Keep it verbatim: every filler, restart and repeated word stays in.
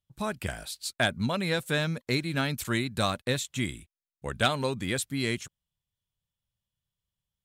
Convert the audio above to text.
podcasts at money f m eight nine three dot s g or download the S B H